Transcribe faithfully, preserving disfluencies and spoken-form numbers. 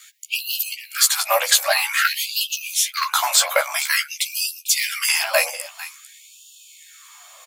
This does not explain how he is consequently able to eat in a mere length.